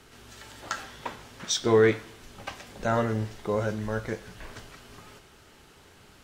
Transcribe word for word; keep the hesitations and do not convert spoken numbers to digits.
Just go right down and go ahead and mark it.